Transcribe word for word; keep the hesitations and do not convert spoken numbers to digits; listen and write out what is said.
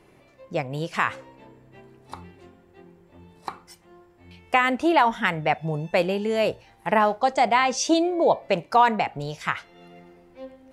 อย่างนี้ค่ะการที่เราหั่นแบบหมุนไปเรื่อยๆเราก็จะได้ชิ้นบวบเป็นก้อนแบบนี้ค่ะ